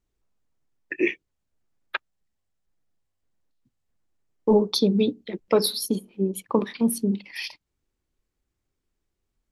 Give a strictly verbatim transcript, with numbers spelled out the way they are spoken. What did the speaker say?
Ok, oui, y a pas de souci, c'est c'est compréhensible.